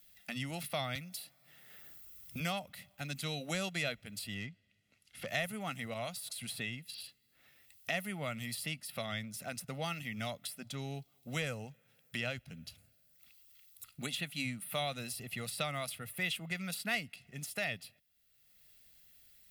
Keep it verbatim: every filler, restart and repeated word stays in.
and you will find. Knock, and the door will be open to you. For everyone who asks receives. Everyone who seeks finds, and to the one who knocks, the door will be opened. Which of you fathers, if your son asks for a fish, will give him a snake instead?